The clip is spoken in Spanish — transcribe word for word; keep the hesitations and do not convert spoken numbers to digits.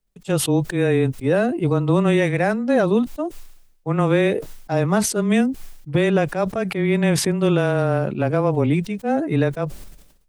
mucha su búsqueda de identidad y cuando uno ya es grande, adulto, uno ve, además también ve la capa que viene siendo la, la capa política y la capa